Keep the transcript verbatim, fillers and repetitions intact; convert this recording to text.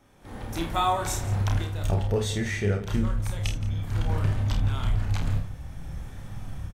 Powers, I'll bust your shit up too.